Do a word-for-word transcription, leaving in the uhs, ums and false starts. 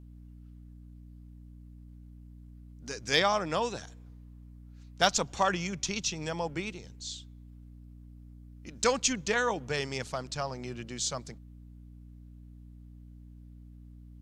They ought to know that. That's a part of you teaching them obedience. Don't you dare obey me if I'm telling you to do something.